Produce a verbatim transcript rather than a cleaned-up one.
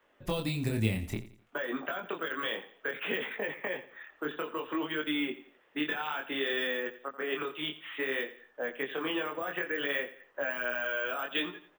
Un po' di ingredienti. Beh, intanto per me, perché questo profluvio di, di dati e vabbè, notizie eh, che somigliano quasi a delle eh, agende,